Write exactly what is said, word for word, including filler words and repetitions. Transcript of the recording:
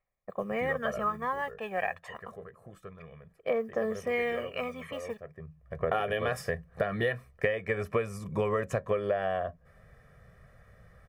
a comer, no hacíamos nada que llorar, chamo. Justo en el momento. Entonces, sí, es difícil. Además, sí, también, que, que después Gobert sacó la...